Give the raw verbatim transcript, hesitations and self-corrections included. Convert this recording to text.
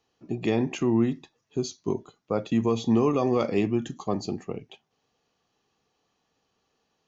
began to read his book, but he was no longer able to concentrate.